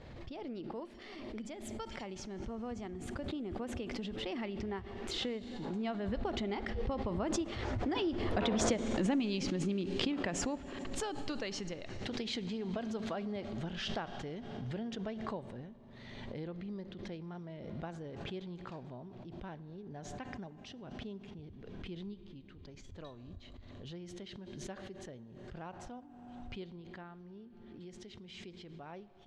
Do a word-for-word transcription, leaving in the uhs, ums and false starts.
Pierników, gdzie spotkaliśmy powodzian z Kotliny Kłodzkiej, którzy przyjechali tu na trzydniowy wypoczynek po powodzi. No i oczywiście zamieniliśmy z nimi kilka słów. Co tutaj się dzieje? Tutaj się dzieją bardzo fajne warsztaty, wręcz bajkowe. Robimy tutaj, mamy bazę piernikową i pani nas tak nauczyła pięknie pierniki tutaj stroić, że jesteśmy zachwyceni pracą, piernikami, jesteśmy w świecie bajki.